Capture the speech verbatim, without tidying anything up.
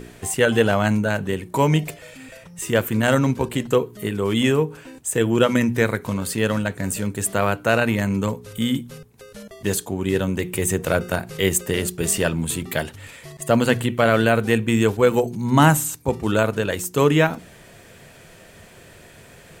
especial de la banda del cómic. Si afinaron un poquito el oído, seguramente reconocieron la canción que estaba tarareando y descubrieron de qué se trata este especial musical. Estamos aquí para hablar del videojuego más popular de la historia,